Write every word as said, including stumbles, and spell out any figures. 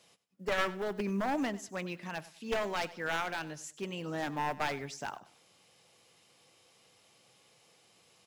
there will be moments when you kind of feel like you're out on a skinny limb all by yourself.